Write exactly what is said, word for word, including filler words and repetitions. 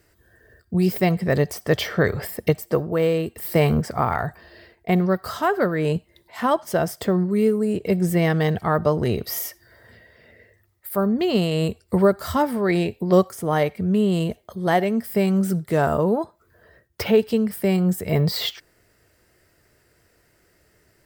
We think that it's the truth. It's the way things are. And recovery helps us to really examine our beliefs. For me, recovery looks like me letting things go, taking things in stride.